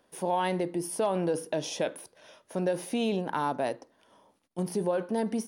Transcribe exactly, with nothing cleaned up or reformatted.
Freunde besonders erschöpft von der vielen Arbeit und sie wollten ein bisschen